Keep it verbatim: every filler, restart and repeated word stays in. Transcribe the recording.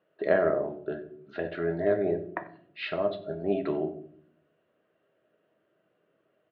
The arrow, the veterinarian shot a needle